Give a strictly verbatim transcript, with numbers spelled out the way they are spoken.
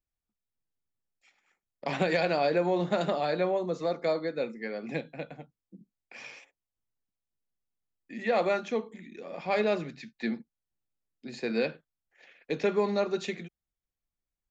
Yani ailem ol ailem olmasalar kavga ederdik herhalde. Ya ben çok haylaz bir tiptim lisede. E tabii onlar da çeki